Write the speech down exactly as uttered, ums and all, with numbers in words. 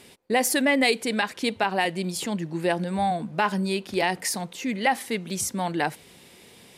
La semaine a été marquée par la démission du gouvernement Barnier qui accentue l'affaiblissement de la